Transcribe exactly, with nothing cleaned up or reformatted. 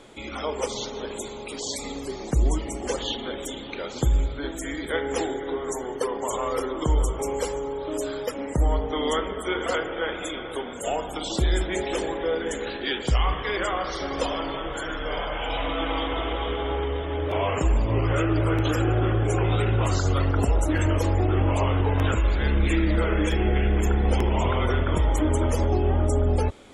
हवस किसी दिन कोई वश नहीं, क्या जिंदगी है ठोकरों को मार दो, मौत अंत है नहीं तो मौत से भी क्यों डरे, ये जाके आसमान में मस्तकों के नंदवार जब से